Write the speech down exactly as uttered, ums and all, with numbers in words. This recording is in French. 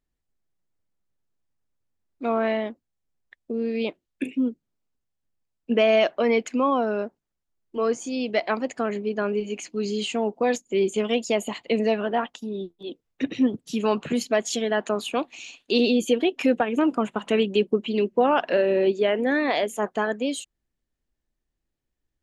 Ouais, oui, oui. Ben, honnêtement, euh, moi aussi, ben, en fait, quand je vais dans des expositions ou quoi, c'est c'est vrai qu'il y a certaines œuvres d'art qui, qui vont plus m'attirer l'attention. Et, et c'est vrai que, par exemple, quand je partais avec des copines ou quoi, euh, il y en a, elles s'attardaient